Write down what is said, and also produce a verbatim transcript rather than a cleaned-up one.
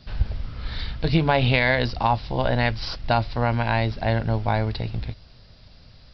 Okay, my hair is awful and I have stuff around my eyes. I don't know why we're taking pictures.